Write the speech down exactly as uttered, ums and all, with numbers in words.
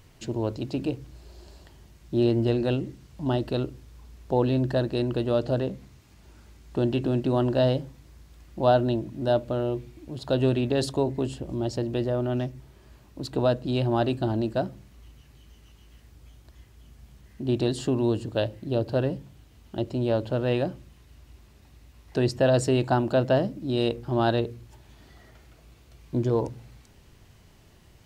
शुरू होती, ठीक है। ये एंजल गर्ल माइकल पॉलिन करके इनका जो ऑथर है ट्वेंटी ट्वेंटी वन का है। वार्निंग द पर उसका जो रीडर्स को कुछ मैसेज भेजा है उन्होंने। उसके बाद ये हमारी कहानी का डिटेल्स शुरू हो चुका है। ये ऑथर है, आई थिंक ये ऑथर रहेगा। तो इस तरह से ये काम करता है। ये हमारे जो